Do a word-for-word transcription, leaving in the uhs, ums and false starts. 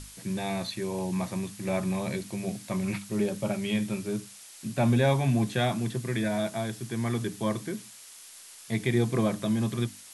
gimnasio, masa muscular, ¿no? Es como también una prioridad para mí, entonces también le hago mucha, mucha prioridad a este tema de los deportes. He querido probar también otros deportes